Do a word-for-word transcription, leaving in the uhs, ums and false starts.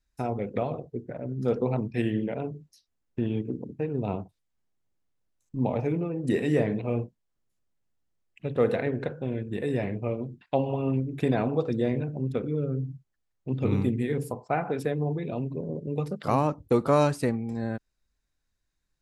sau đợt đó tôi cả đợt tôi hành thiền nữa, thì tôi cũng thấy là mọi thứ nó dễ dàng hơn, nó trôi chảy một cách ờ, dễ dàng hơn. Ông ờ, khi nào ông có thời gian đó ông thử ờ, ông thử Ừ. tìm hiểu Phật pháp để xem, không biết là ông có ông có thích không. Có, tôi có xem